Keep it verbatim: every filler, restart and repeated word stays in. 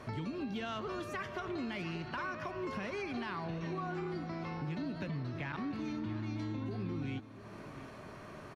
Dũng dở xác thân này ta không thể nào quên những tình cảm thiêng liêng của người.